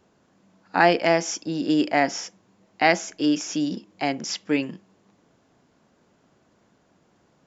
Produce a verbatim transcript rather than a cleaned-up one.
I S E A S S A C and SPRING